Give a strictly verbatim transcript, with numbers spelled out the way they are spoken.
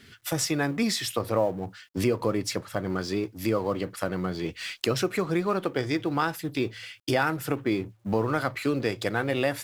θα συναντήσει στον δρόμο δύο κορίτσια που θα είναι μαζί, δύο αγόρια που θα είναι μαζί. Και όσο πιο γρήγορα το παιδί του μάθει ότι οι άνθρωποι μπορούν να αγαπιούνται και να είναι ελεύθεροι